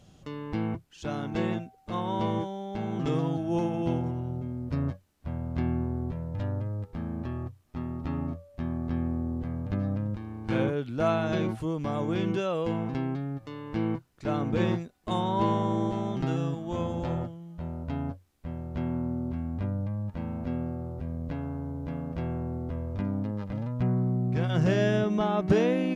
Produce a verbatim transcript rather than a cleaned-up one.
shining on the wall. Headlight through my window, climbing on the wall. Can hear my baby